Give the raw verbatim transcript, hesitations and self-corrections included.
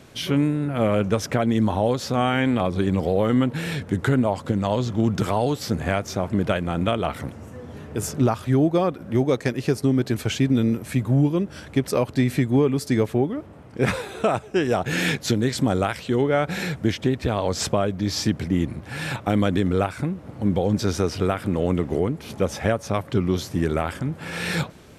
Das kann im Haus sein, also in Räumen. Wir können auch genauso gut draußen herzhaft miteinander lachen. Jetzt Lach-Yoga. Yoga kenne ich jetzt nur mit den verschiedenen Figuren. Gibt es auch die Figur lustiger Vogel? Ja, zunächst mal Lach-Yoga besteht ja aus zwei Disziplinen. Einmal dem Lachen, und bei uns ist das Lachen ohne Grund, das herzhafte, lustige Lachen.